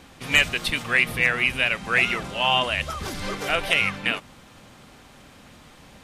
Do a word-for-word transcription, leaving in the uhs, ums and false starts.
You've met the two great fairies that upgrade your wallet. Okay, no.